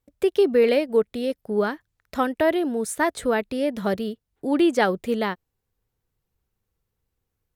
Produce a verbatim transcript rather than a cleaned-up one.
ଏତିକିବେଳେ ଗୋଟିଏ କୁଆ, ଥଣ୍ଟରେ ମୂଷାଛୁଆଟିଏ ଧରି ଉଡ଼ି ଯାଉଥିଲା ।